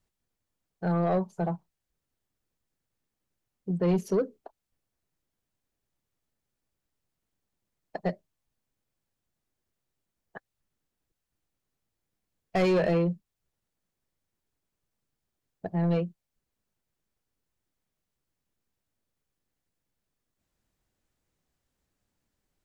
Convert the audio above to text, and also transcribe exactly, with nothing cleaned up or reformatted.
اه اه بصراحة. زي الصوت. آه، ايوه ايوه. فاهمك.